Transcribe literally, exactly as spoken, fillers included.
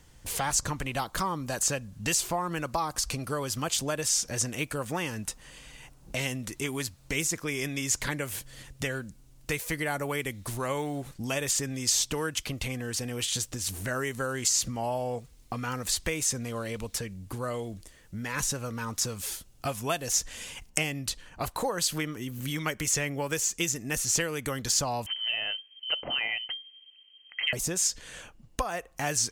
fast company dot com that said this farm in a box can grow as much lettuce as an acre of land. And it was basically in these kind of they're they figured out a way to grow lettuce in these storage containers, and it was just this very, very small amount of space, and they were able to grow massive amounts of of lettuce. And of course, we you might be saying, well, this isn't necessarily going to solve crisis. But as